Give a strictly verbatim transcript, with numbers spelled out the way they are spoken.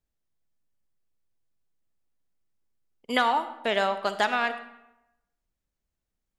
No, pero contame a ver.